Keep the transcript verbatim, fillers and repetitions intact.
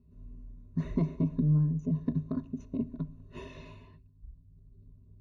Immagino, immagino.